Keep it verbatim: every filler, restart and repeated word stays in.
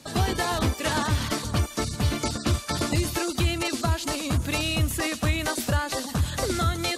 До утра. Ты с другими важные принципы на страже, но не